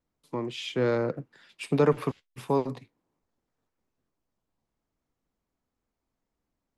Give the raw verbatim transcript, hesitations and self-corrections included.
هو مش مش مدرب في الفاضي.